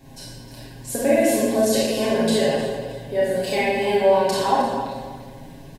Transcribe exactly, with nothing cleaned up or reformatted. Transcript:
It's a very simplistic camera too. You have the carrying handle on top,